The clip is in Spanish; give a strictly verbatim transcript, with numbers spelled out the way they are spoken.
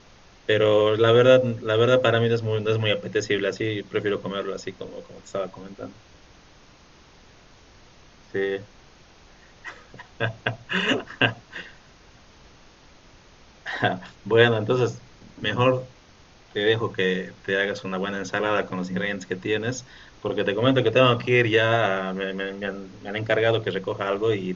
Pero la verdad, la verdad para mí no es muy, no es muy apetecible así, prefiero comerlo así como, como te estaba comentando. Sí. Bueno, entonces mejor te dejo que te hagas una buena ensalada con los ingredientes que tienes, porque te comento que tengo que ir ya, me, me- me han, me han encargado que recoja algo y